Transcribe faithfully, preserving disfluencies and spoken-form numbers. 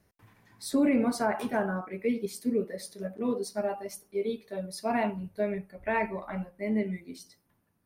Suurim osa idanaabri kõigist tuludest tuleb loodusvaradest ja riik toimus varem ning toimib ka praegu ainult nende müügist.